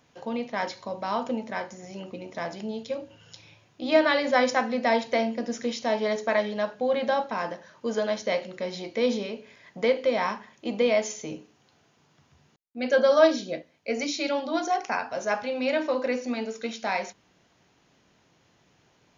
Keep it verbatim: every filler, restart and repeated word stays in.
com nitrato de cobalto, nitrato de zinco e nitrato de níquel, e analisar a estabilidade técnica dos cristais de L-asparagina pura e dopada, usando as técnicas de T G, D T A e D S C. Metodologia. Existiram duas etapas. A primeira foi o crescimento dos cristais